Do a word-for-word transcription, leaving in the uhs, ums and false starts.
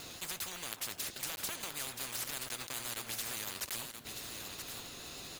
i wytłumaczyć, dlaczego miałbym względem pana robić wyjątki?